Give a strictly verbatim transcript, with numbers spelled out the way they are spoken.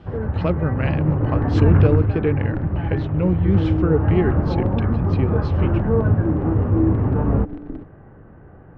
Clever man, upon so delicate an air, has no use for a beard save to conceal his feature.